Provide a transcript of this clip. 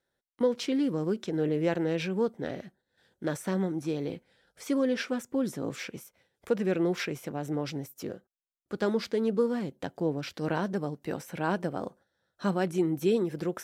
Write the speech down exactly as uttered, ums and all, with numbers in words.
Молчаливо выкинули верное животное, на самом деле всего лишь воспользовавшись подвернувшейся возможностью. Потому что не бывает такого, что радовал пес, радовал, а в один день вдруг